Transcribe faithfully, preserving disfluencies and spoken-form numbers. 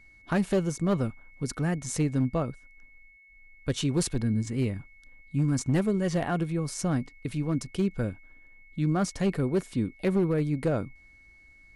Highfeather's mother was glad to see them both, but she whispered in his ear, "You must never let her out of your sight if you want to keep her. You must take her with you everywhere you go."